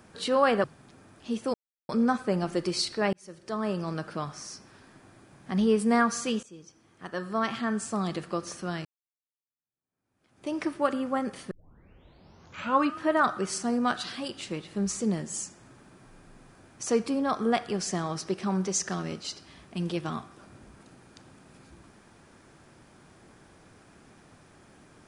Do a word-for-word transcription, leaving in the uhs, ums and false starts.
joy that he thought nothing of the disgrace of dying on the cross, and he is now seated at the right-hand side of God's throne. Think of what he went through, how he put up with so much hatred from sinners. So do not let yourselves become discouraged and give up.